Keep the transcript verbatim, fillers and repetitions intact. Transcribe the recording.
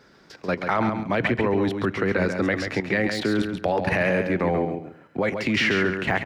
Like, I'm, my people are always portrayed as the Mexican gangsters, bald head, you know, white T-shirt, khaki